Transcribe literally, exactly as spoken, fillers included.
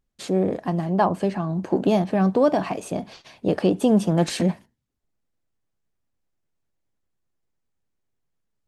是啊，南岛非常普遍、非常多的海鲜，也可以尽情的吃。